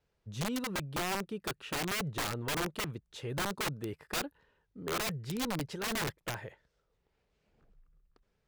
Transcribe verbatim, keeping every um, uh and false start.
जीव विज्ञान की कक्षा में जानवरों के विच्छेदन को देखकर मेरा जी मिचलाने लगता है।